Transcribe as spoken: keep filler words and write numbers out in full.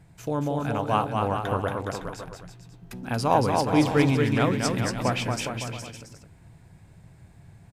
formal and a lot more correct. As always, please bring in your notes and your questions.